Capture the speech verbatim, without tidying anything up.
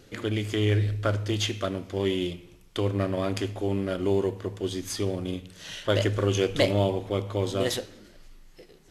Quelli che partecipano poi tornano anche con loro proposizioni, qualche beh, progetto beh, nuovo, qualcosa? Adesso,